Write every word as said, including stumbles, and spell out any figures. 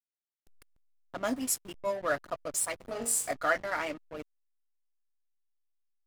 Among these people were a couple of cyclists, a gardener I employed